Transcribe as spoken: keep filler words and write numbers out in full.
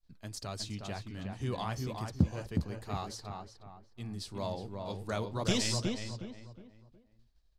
and stars Hugh Jackman, who I think is perfectly cast in this role of Robert. This, this,